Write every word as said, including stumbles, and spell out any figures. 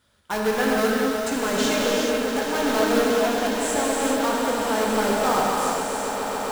I remembered, to my shame, that my mother had been seldom occupied by thoughts.